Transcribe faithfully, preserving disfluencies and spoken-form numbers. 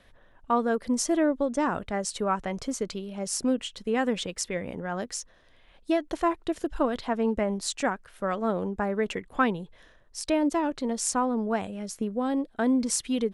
Although considerable doubt as to authenticity has smooched the other Shakespearean relics, yet the fact of the poet having been struck for a loan by Richard Quiney stands out in a solemn way as the one undisputed